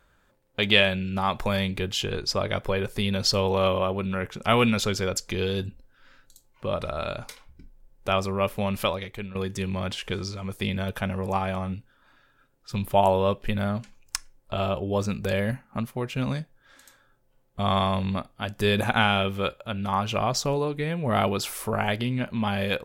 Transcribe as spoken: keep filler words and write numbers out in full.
again, not playing good shit. So like I played Athena solo. I wouldn't rec- I wouldn't necessarily say that's good, but uh, that was a rough one. Felt like I couldn't really do much because I'm Athena. I kind of rely on some follow up, you know. Uh, wasn't there, unfortunately. Um, I did have a Najah solo game where I was fragging my